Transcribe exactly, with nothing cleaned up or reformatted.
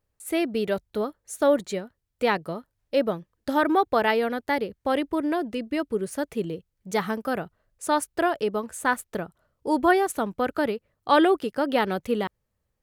ସେ ବୀରତ୍ୱ, ଶୌର୍ଯ୍ୟ, ତ୍ୟାଗ ଏବଂ ଧର୍ମପରାୟଣତାରେ ପରିପୂର୍ଣ୍ଣ ଦିବ୍ୟପୁରୁଷ ଥିଲେ, ଯାହାଙ୍କର ଶସ୍ତ୍ର ଏବଂ ଶାସ୍ତ୍ର ଉଭୟ ସମ୍ପର୍କରେ ଅଲୌକିକ ଜ୍ଞାନ ଥିଲା ।